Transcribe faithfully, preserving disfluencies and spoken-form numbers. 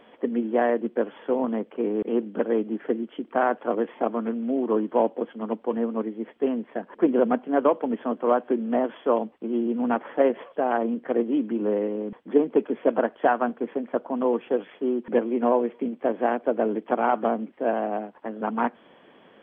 queste migliaia di persone che ebbre di felicità attraversavano il muro, i Vopos non opponevano resistenza. Quindi la mattina dopo mi sono trovato immerso in una festa incredibile, gente che si abbracciava anche senza conoscersi, Berlino Ovest intasata dalle Trabant, la macchina